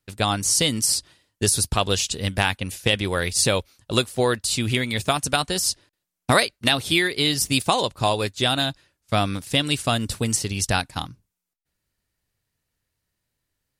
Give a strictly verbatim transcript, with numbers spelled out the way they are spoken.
have gone since this was published in, back in February. So I look forward to hearing your thoughts about this. All right, now here is the follow-up call with Gianna from family fun twin cities dot com.